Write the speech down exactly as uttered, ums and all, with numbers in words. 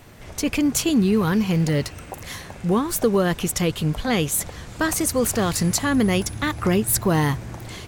to continue unhindered. Whilst the work is taking place, buses will start and terminate at Great Square.